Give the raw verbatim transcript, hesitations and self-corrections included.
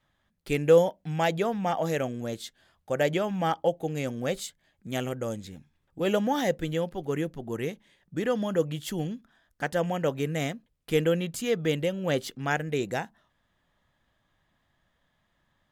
kendo ma joma ohero ng'wech koda joma ok ong'eyo ng'wech nyalo donje. Welo moa e pinje mopogore opogore biro mondo gichung' kata mondo gine, kendo nitie bende ng'wech mar ndiga